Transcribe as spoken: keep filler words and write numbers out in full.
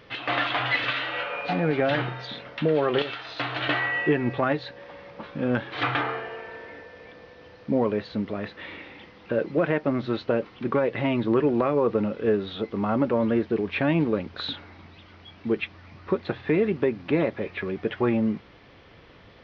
There we go, it's more or less in place. Uh, more or less in place. Uh, what happens is that the grate hangs a little lower than it is at the moment on these little chain links, which puts a fairly big gap actually between